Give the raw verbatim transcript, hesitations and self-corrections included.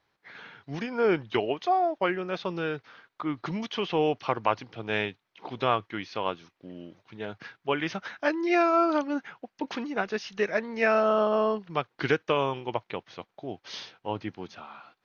우리는 여자 관련해서는 그 근무초소 바로 맞은편에 고등학교 있어가지고 그냥 멀리서 안녕 하면 오빠 군인 아저씨들 안녕 막 그랬던 거밖에 없었고 어디 보자.